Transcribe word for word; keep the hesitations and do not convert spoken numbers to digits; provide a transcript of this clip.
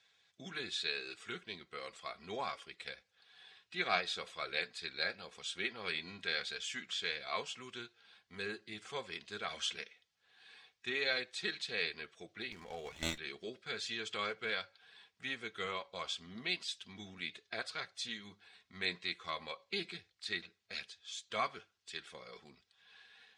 Uledsagede flygtningebørn fra Nordafrika. De rejser fra land til land og forsvinder, inden deres asylsag er afsluttet med et forventet afslag. Det er et tiltagende problem over hele Europa, siger Støjberg. Vi vil gøre os mindst muligt attraktive, men det kommer ikke til at stoppe, tilføjer hun.